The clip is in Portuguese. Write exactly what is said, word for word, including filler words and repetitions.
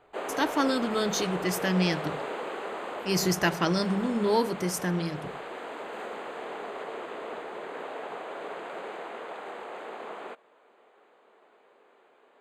Está falando no Antigo Testamento. Isso está falando no Novo Testamento.